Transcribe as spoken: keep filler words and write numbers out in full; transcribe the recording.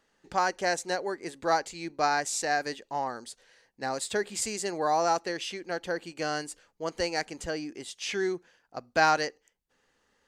Podcast Network is brought to you by Savage Arms. Now, it's turkey season. We're all out there shooting our turkey guns. One thing I can tell you is true about it.